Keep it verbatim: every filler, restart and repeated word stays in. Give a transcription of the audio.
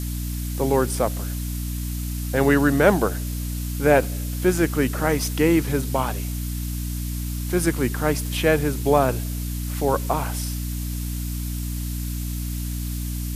the Lord's Supper. And we remember that physically Christ gave his body. Physically Christ shed his blood for us.